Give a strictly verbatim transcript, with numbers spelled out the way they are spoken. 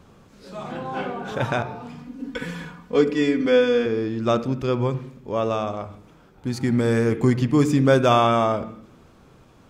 Ok, mais je la trouve très bonne. Voilà. Puisque mes coéquipiers aussi m'aident à